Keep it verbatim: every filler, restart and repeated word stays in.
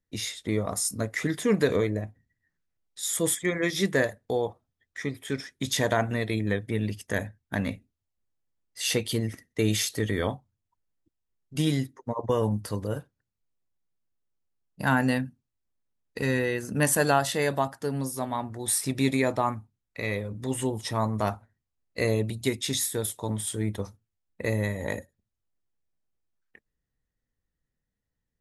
işliyor aslında. Kültür de öyle. Sosyoloji de o kültür içerenleriyle birlikte hani şekil değiştiriyor. Dil buna bağıntılı. Yani e, mesela şeye baktığımız zaman bu Sibirya'dan e, buzul çağında e, bir geçiş söz konusuydu. E,